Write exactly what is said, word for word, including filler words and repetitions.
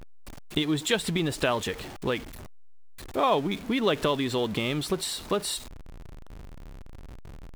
it was just to be nostalgic. Like, oh, we, we liked all these old games. Let's let's